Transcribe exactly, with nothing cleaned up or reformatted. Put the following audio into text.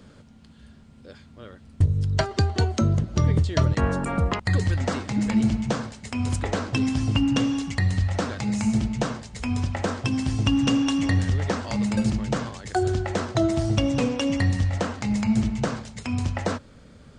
Ugh, whatever. We're gonna continue running. Go for the D. Ready? Let's go for the D. We got this. Okay, we're gonna get all the bonus points. Oh, I guess that.